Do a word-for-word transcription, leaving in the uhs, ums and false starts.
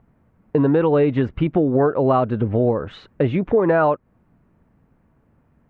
in the Middle Ages, people weren't allowed to divorce. As you point out,